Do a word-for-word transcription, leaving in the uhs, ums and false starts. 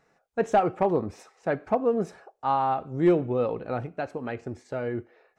Let's start with problems. So problems are real world, and I think that's what makes them so